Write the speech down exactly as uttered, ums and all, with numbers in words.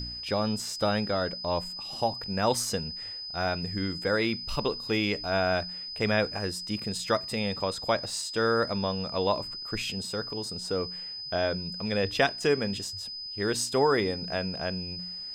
Jon Steingard of Hawk Nelson, um, who very publicly uh, came out as deconstructing and caused quite a stir among a lot of Christian circles. And so um, I'm going to chat to him and just hear his story and, and, and